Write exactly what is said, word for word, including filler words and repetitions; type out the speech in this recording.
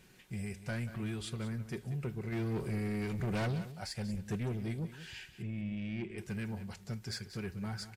Eh, está incluido solamente un recorrido eh, rural hacia el interior, digo, y eh, tenemos bastantes sectores más